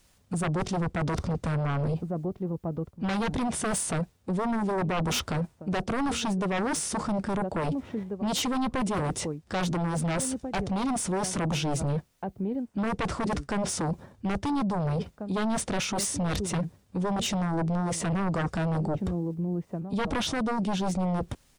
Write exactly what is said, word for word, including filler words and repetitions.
заботливо подоткнутая мамой. Заботливо подоткнутая. «Моя принцесса», — вымолвила бабушка, дотронувшись до волос сухонькой рукой. «Ничего не поделать, каждому из нас отмерен свой срок жизни. Мой подходит к концу, но ты не думай, я не страшусь смерти». Вымученно улыбнулась она уголками губ. «Я прошла долгий жизненный путь.